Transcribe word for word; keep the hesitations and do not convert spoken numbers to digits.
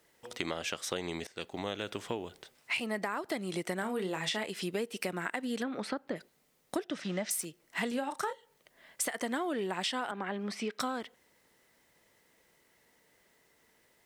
وقتي مع شخصين مثلكما لا تفوت. حين دعوتني لتناول العشاء في بيتك مع أبي لم أصدق. قلت في نفسي: هل يعقل؟ سأتناول العشاء مع الموسيقار